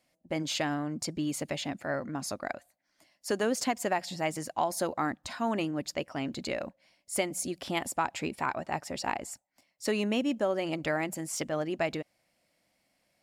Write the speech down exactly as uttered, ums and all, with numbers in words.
been shown to be sufficient for muscle growth. So those types of exercises also aren't toning, which they claim to do, since you can't spot treat fat with exercise. So you may be building endurance and stability by doing